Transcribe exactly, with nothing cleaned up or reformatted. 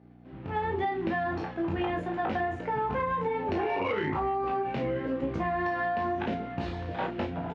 Round and round, the wheels on the bus go round and round all through the town.